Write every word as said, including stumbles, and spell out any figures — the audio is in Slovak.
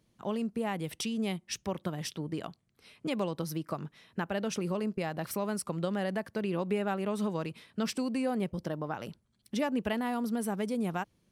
Olympiáde v Číne športové štúdio. Nebolo to zvykom. Na predošlých olympiádach v Slovenskom dome redaktori robievali rozhovory, no štúdio nepotrebovali. Žiadny prenájom sme za vedenia